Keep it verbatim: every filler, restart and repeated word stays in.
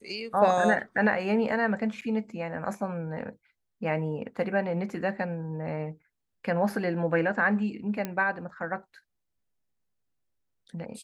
ايه ف اه انا انا ايامي انا ما كانش فيه نت، يعني انا اصلا يعني تقريبا النت ده كان كان واصل للموبايلات عندي يمكن بعد ما اتخرجت. لا.